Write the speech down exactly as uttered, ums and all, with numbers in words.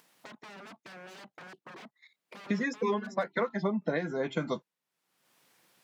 parte de una primera película. Que sí, sí, es toda una saga. Creo que son tres, de hecho, en total.